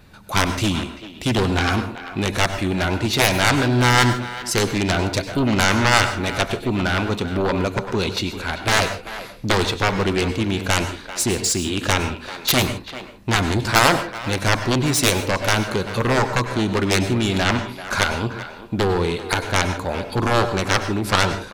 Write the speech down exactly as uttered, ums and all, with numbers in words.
ความถี่ที่โดนน้ำนะครับผิวหนังที่แช่น้ำนานๆเซลล์ผิวหนังจะอุ้มน้ำมากนะครับจะอุ้มน้ำก็จะบวมแล้วก็เปื่อยฉีกขาดได้โดยเฉพาะบริเวณที่มีการเสียดสีกันเช่นน้ำนิ้วเท้านะครับพื้นที่เสี่ยงต่อการเกิดโรคก็คือบริเวณที่มีน้ำขังโดยอาการของโรคนะครับคุณผู้ฟัง